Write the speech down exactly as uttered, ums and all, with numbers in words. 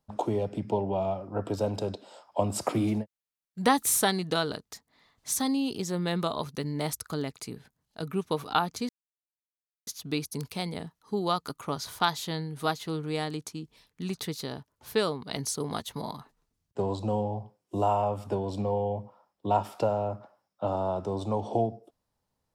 queer people were represented on screen. That's Sunny Dollard. Sunny is a member of the Nest Collective, a group of artists based in Kenya who work across fashion, virtual reality, literature, film, and so much more. There was no love, there was no laughter, uh, there was no hope.